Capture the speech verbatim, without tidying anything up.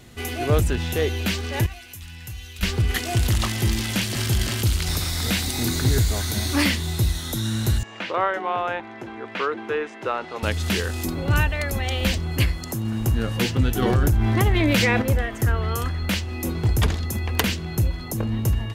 He loves to shake. Yeah. Sorry, Molly. Your birthday's done till next year. Water, wait. Yeah, open the door. Kind of maybe grab me that towel.